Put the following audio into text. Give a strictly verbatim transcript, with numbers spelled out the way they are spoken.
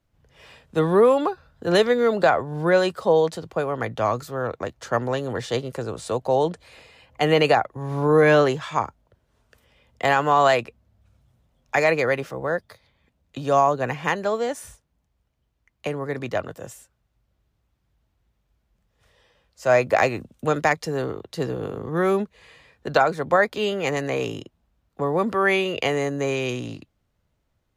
The room, the living room got really cold to the point where my dogs were like trembling and were shaking because it was so cold. And then it got really hot. And I'm all like, I got to get ready for work. Y'all going to handle this. And we're going to be done with this. So I, I went back to the to the room. The dogs were barking. And then they were whimpering. And then they